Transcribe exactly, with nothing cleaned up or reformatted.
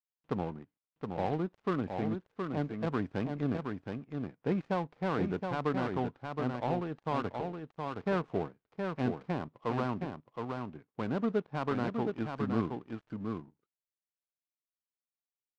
testimony, all its furnishings, and everything in everything in it. They shall carry the tabernacle and all its articles, care for it, care for and camp around it. Around it. Whenever the tabernacle is to move,